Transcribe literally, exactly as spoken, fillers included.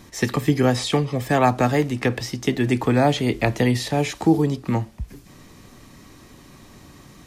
Cette configuration confère à l'appareil des capacités de décollage et atterrissage court uniquement.